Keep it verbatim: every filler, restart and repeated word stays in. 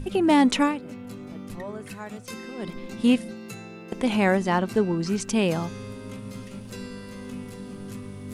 Thinking Man tried it, but pull as hard as he could, he get the hairs out of the Woozy's tail.